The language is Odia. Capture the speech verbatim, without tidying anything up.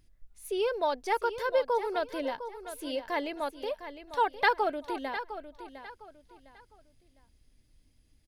ସିଏ ମଜା କଥା ବି କହୁନଥିଲା, ସିଏ ଖାଲି ମତେ ଥଟ୍ଟା କରୁଥିଲା।